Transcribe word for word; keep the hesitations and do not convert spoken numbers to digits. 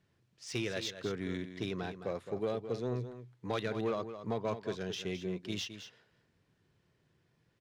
széles körű témákkal foglalkozunk, magyarul a maga a közönségünk is